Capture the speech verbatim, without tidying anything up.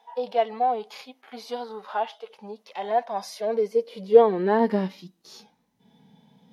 également écrit plusieurs ouvrages techniques à l'intention des étudiants en art graphique.